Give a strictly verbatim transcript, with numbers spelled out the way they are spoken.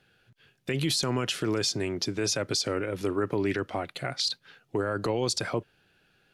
Thank you so much for listening to this episode of the Ripple Leader podcast, where our goal is to help